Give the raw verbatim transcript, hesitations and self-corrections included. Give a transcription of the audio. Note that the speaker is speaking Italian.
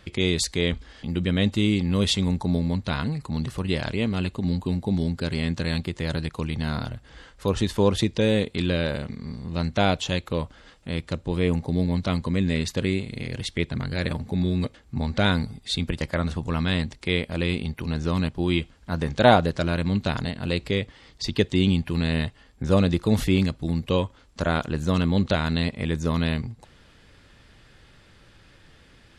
che, che indubbiamente noi siamo un comune montano, il comune di Forliarie, ma è comunque un comune che rientra anche in terra del collinare. Forse, forse il vantaggio, ecco, è che può avere un comune montano come il Nestri eh, rispetto magari a un comune montano, sempre chiacchierando spopolamento, che è in una zona poi addentrate dall'area montane, è che si chiattiene in una zone di confine appunto tra le zone montane e le zone